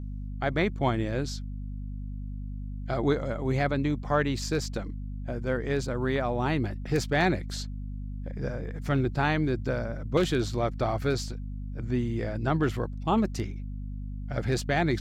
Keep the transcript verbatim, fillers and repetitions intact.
my main point is uh, we, uh, we have a new party system. Uh, there is a realignment. Hispanics, uh, from the time that uh, Bush has left office, the uh, numbers were plummeting of Hispanics